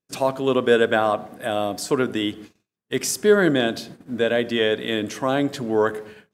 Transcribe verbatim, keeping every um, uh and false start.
talk a little bit about uh, sort of the experiment that I did in trying to work